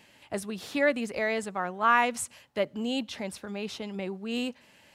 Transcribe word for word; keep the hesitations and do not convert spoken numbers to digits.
As we hear these areas of our lives that need transformation, may we